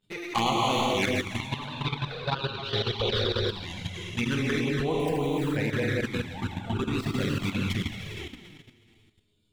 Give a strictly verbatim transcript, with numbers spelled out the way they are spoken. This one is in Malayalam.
നിങ്ങളുടെ